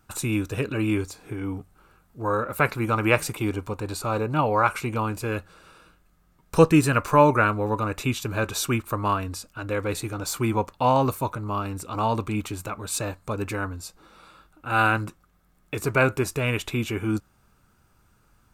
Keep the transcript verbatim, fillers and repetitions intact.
Nazi youth, the Hitler Youth, who were effectively going to be executed, but they decided, no, we're actually going to put these in a program where we're going to teach them how to sweep for mines, and they're basically going to sweep up all the fucking mines on all the beaches that were set by the Germans. And it's about this Danish teacher who's